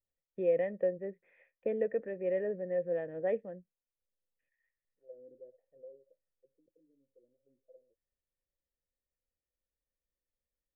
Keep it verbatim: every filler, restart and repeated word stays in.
Quiera, entonces, ¿qué es lo que prefieren los venezolanos? iPhone.